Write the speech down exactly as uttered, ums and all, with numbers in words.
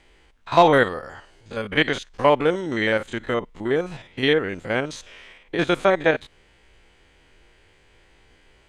However, the biggest problem we have to cope with here in France is the fact that